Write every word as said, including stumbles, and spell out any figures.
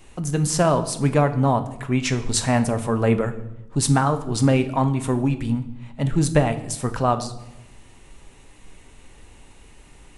Gods themselves regard not a creature whose hands are for labor, whose mouth was made only for weeping, and whose back is for clubs.